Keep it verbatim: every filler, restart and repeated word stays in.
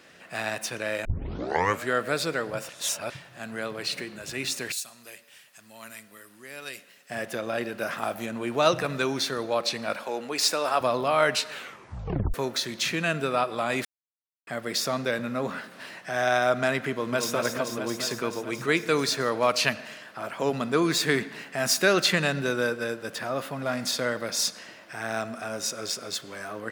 uh, today. If you're a visitor with us on Railway Street on this Easter Sunday morning, we're really uh, delighted to have you, and we welcome those who are watching at home. We still have a large folks who tune into that live every Sunday, and I know uh, many people missed that a couple of weeks ago, but we greet those who are watching at home and those who uh, still tune into the, the, the telephone line service um, as, as, as well. We're